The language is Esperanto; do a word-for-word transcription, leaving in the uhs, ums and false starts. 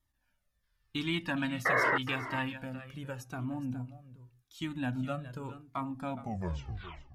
Ili tamen estas ligataj per pli vasta mondo, kiun la ludanto ankaŭ povas.